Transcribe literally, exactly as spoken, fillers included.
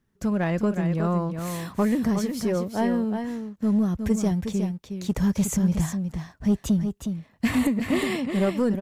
고통을 알거든요. 알거든요. 얼른 가십시오. 얼른 가십시오. 아유, 아유, 너무 아프지, 너무 아프지 않길, 않길 기도하겠습니다. 기도하겠습니다. 화이팅. 화이팅. 여러분,